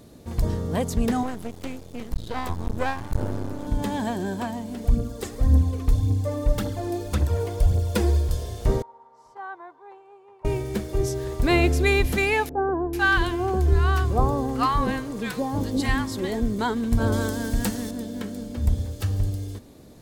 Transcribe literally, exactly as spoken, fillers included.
lets me know everything is alright. Summer breeze makes me feel fine, fine. Going, going through the jasmine in my mind.